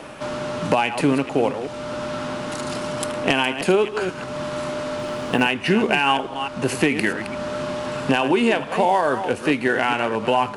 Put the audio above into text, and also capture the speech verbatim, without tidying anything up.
by two and a quarter. And I took and I drew out the figure. Now we have carved a figure out of a block